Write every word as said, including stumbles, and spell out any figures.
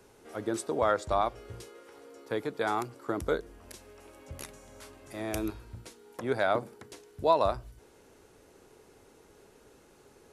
against the wire stop, take it down, crimp it, and you have, voila,